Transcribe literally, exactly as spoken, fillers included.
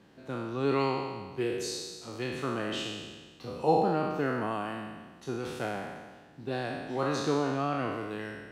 them little bits of information to open up their mind to the fact that what is going on over there